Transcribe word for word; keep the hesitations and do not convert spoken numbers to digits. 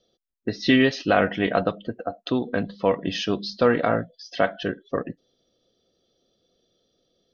The series largely adopted a two- and four-issue story arc structure for its run.